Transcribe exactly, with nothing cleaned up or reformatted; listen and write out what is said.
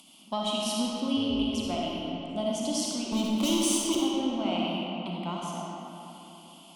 While she swiftly makes ready, let us discreetly face the other way and gossip.